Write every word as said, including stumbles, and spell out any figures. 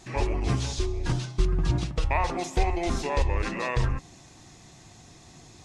Vámonos, vamos todos a bailar.